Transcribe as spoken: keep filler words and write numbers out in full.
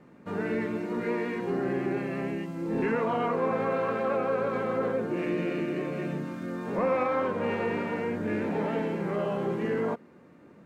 Praise we bring, you are worthy, worthy the angel you